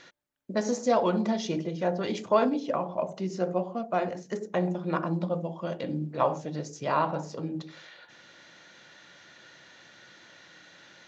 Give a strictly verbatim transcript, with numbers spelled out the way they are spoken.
Das ist sehr unterschiedlich. Also, ich freue mich auch auf diese Woche, weil es ist einfach 'ne andere Woche im Laufe des Jahres und